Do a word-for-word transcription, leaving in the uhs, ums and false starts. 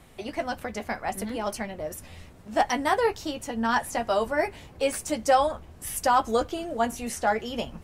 You can look for different recipe mm-hmm. alternatives. The, another key to not step over is to don't stop looking once you start eating.